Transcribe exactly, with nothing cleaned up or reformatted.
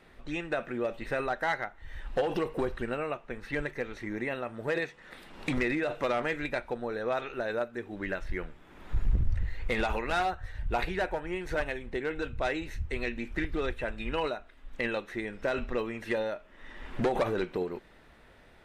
tiende a privatizar la caja. Otros cuestionaron las pensiones que recibirían las mujeres y medidas paramétricas como elevar la edad de jubilación. En la jornada, la gira comienza en el interior del país, en el distrito de Changuinola, en la occidental provincia de Bocas del Toro.